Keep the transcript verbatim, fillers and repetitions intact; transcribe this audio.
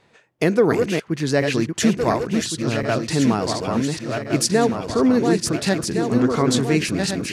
and the ranch, which is actually two properties uh, about ten miles long. It's now permanently protected under conservation measures.